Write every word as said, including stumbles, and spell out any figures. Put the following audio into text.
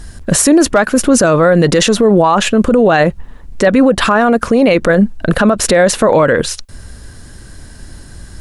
As soon as breakfast was over and the dishes were washed and put away, Debbie would tie on a clean apron and come upstairs for orders.